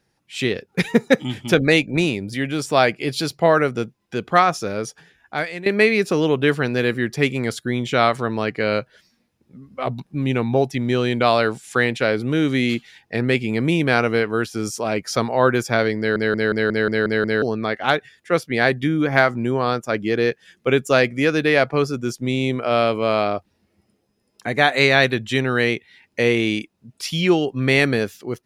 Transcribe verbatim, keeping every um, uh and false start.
shit mm-hmm. to make memes. You're just like, it's just part of the, the process. Uh, and it, maybe it's a little different that if you're taking a screenshot from like a, a you know multi-million dollar franchise movie and making a meme out of it versus like some artist having their their their their their their their their and like I trust me, I do have nuance, I get it, but it's like the other day I posted this meme of uh I got A I to generate a teal mammoth with